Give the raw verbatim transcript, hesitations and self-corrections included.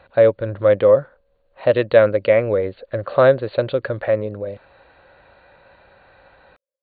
I opened my door, headed down the gangways, and climbed the central companionway.